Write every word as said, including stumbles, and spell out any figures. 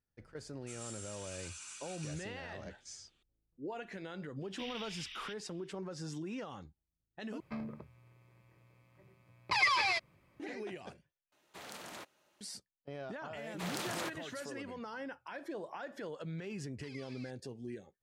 The Chris and Leon of L A. Oh, Jesse man. Alex. What a conundrum. Which one of us is Chris and which one of us is Leon? And who? Leon. Yeah. Yeah. And we just finished Resident Evil nine. I feel, I feel amazing taking on the mantle of Leon.